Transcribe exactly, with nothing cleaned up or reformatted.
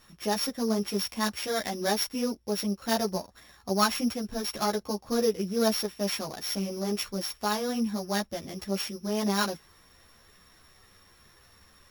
Jessica Lynch's capture and rescue was incredible. A Washington Post article quoted a U S official as saying Lynch was firing her weapon until she ran out of